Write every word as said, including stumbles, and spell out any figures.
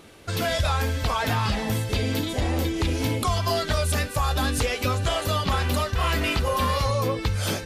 Me dan para. ¿Cómo no se enfadan si ellos no toman con pánico?